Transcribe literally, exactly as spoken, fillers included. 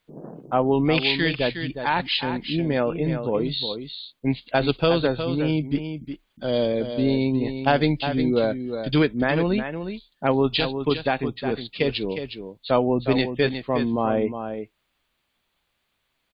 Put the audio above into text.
I will make, I will sure, make that sure that the action, action email, email invoice, invoice as opposed as, opposed as me, me be, uh, uh, being having to, having to, uh, to do it manually, do it manually I will just I will put just that put into that a schedule. schedule. So I will so benefit, benefit from my, my